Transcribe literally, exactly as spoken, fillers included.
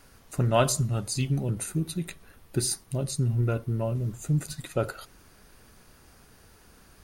Von neunzehnhundertsiebenundvierzig bis neunzehnhundertneunundfünfzig war